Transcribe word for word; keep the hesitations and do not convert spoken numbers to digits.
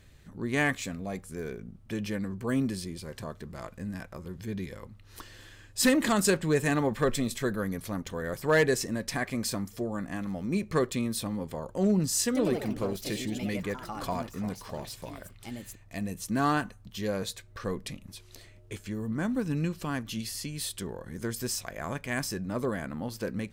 reaction, like the degenerative brain disease I talked about in that other video. Same concept with animal proteins triggering inflammatory arthritis. In attacking some foreign animal meat proteins, some of our own similarly composed tissues may get caught in the crossfire. And it's not just proteins. If you remember the new five G C story, there's this sialic acid in other animals that make